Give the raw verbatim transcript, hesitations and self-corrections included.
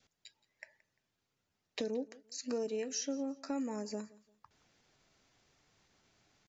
Труп сгоревшего КамАЗа.